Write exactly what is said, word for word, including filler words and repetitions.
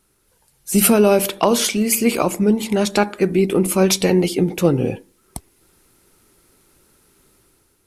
Sie verläuft ausschließlich auf Münchner Stadtgebiet und vollständig im Tunnel.